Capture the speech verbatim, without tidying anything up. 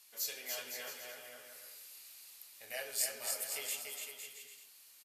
sitting on here, and that is the modification.